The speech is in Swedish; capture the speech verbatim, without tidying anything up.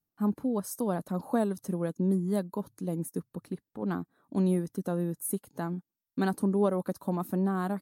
Han påstår att han själv tror att Mia gått längst upp på klipporna och njutit av utsikten, men att hon då råkat komma för nära